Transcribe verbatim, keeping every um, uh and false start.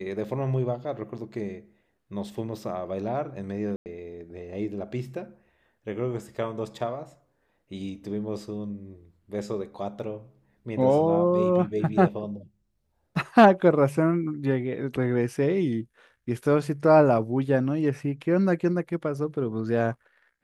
Eh, de forma muy vaga, recuerdo que nos fuimos a bailar en medio de, de ahí de la pista. Recuerdo que se quedaron dos chavas y tuvimos un beso de cuatro mientras sonaba Baby Oh, Baby de fondo. con razón llegué, regresé y, y estaba así toda la bulla, ¿no? Y así, ¿qué onda? ¿Qué onda? ¿Qué pasó? Pero pues ya.